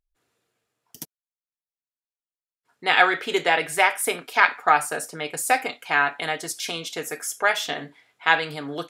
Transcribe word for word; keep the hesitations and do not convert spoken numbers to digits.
Now I repeated that exact same cat process to make a second cat, and I just changed his expression, having him look